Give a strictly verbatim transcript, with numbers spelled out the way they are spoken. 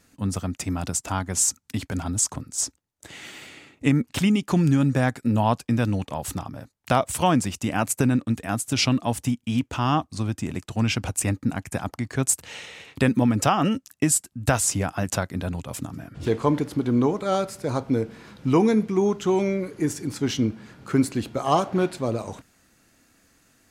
unserem Thema des Tages. Ich bin Hannes Kunz. Im Klinikum Nürnberg Nord in der Notaufnahme. Da freuen sich die Ärztinnen und Ärzte schon auf die E P A, so wird die elektronische Patientenakte abgekürzt. Denn momentan ist das hier Alltag in der Notaufnahme. Der kommt jetzt mit dem Notarzt, der hat eine Lungenblutung, ist inzwischen künstlich beatmet, weil er auch